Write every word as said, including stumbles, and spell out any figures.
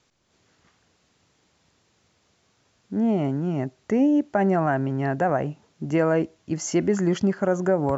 не не ты поняла меня давай делай и все без лишних разговоров